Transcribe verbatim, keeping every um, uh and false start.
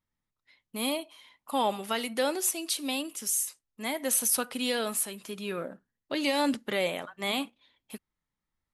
né? Como? Validando os sentimentos, né, dessa sua criança interior, olhando para ela, né?